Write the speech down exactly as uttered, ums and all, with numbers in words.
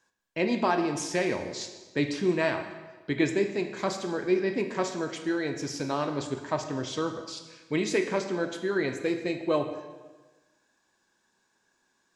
Anybody in sales, they tune out because they think customer, they, they think customer experience is synonymous with customer service. When you say customer experience, they think, well,